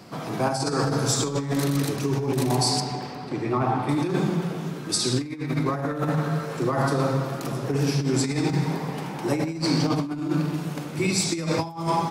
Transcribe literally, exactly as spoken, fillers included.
Ambassador and Custodian of the Two Holy Mosques to the United Kingdom, Mister Neil McGregor, Director of the British Museum, ladies and gentlemen, peace be upon